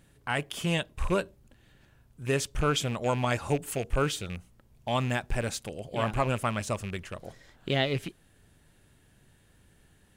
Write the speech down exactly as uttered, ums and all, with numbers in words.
I can't put this person or my hopeful person on that pedestal, or yeah. I'm probably going to find myself in big trouble. Yeah, if